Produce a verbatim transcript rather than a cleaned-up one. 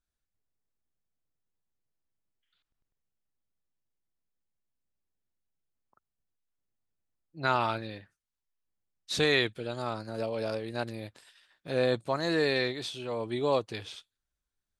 No, ni- sí, pero no, no la voy a adivinar ni. Eh, ponele, qué sé yo, bigotes.